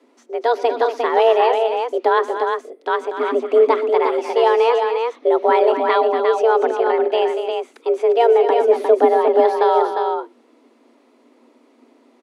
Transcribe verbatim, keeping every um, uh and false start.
de todos estos saberes y todas, todas, todas estas distintas tradiciones, lo cual está buenísimo porque realmente es, en ese sentido me parece súper valioso